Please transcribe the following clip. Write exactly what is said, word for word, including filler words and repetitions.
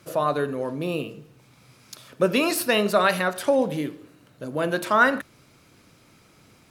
Father nor me. But these things I have told you, that when the time